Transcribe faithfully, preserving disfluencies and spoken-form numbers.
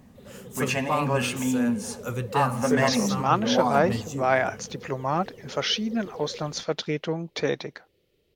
which in English means of the many. Das Osmanische Reich war er als Diplomat in verschiedenen Auslandsvertretungen tätig.